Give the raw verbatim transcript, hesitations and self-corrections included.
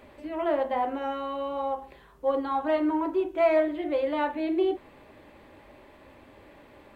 Sur le Damord, oh non vraiment dit-elle, je vais laver mes